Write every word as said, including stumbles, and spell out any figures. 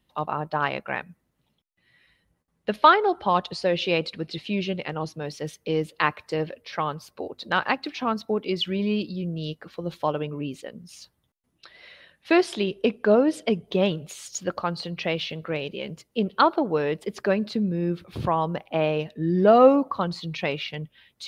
of our diagram. The final part associated with diffusion and osmosis is active transport. Now, active transport is really unique for the following reasons. Firstly, it goes against the concentration gradient. In other words, it's going to move from a low concentration